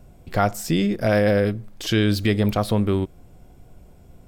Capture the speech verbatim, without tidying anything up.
aplikacji, czy z biegiem czasu on był